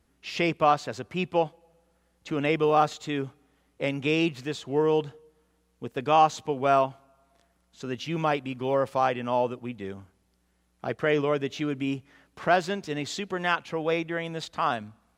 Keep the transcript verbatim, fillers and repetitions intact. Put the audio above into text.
shape us as a people, to enable us to engage this world with the gospel well, so that you might be glorified in all that we do. I pray, Lord, that you would be present in a supernatural way during this time,